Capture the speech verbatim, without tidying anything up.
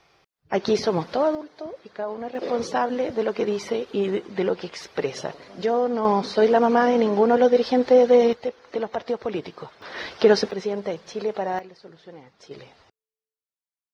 Aquí somos todos adultos y cada uno es responsable de lo que dice y de, de lo que expresa. Yo no soy la mamá de ninguno de los dirigentes de, de, de los partidos políticos. Quiero ser presidenta de Chile para darle soluciones a Chile.